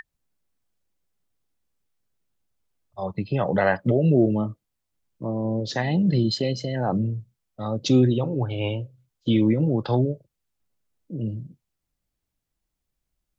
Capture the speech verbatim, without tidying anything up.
Ờ, thì khí hậu Đà Lạt bốn mùa mà. Ờ, sáng thì se se lạnh, ờ, trưa thì giống mùa hè, chiều giống mùa thu. Ừ.